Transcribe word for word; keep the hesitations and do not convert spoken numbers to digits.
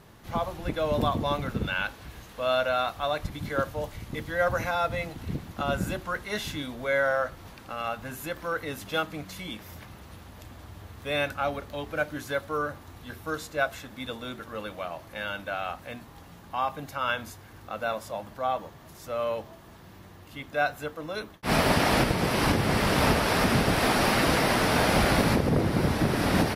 Probably go a lot longer than that, but uh, I like to be careful. If you're ever having a zipper issue where uh, the zipper is jumping teeth, then I would open up your zipper. Your first step should be to lube it really well, and uh, and oftentimes uh, that'll solve the problem. So keep that zipper lubed.